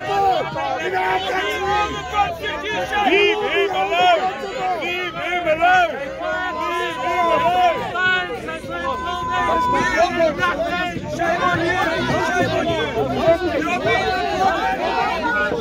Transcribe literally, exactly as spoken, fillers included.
Leave him alone! Leave him alone! Leave him alone! Shame on you! Shame on you!